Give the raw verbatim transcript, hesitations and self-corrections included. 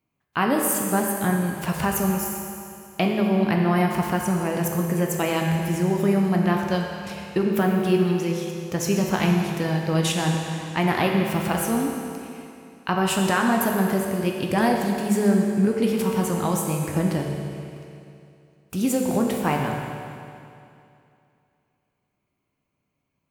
Alles, was an Verfassungsänderungen, an neuer Verfassung, weil das Grundgesetz war ja ein Provisorium, man dachte, irgendwann geben sich das wiedervereinigte Deutschland eine eigene Verfassung. Aber schon damals hat man festgelegt, egal wie diese mögliche Verfassung aussehen könnte, diese Grundpfeiler